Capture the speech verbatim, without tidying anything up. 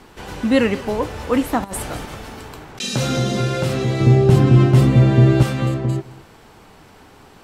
Bureau report Odisha Bhaskar.